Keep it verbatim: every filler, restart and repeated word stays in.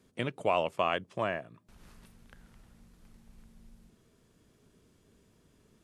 in a qualified plan.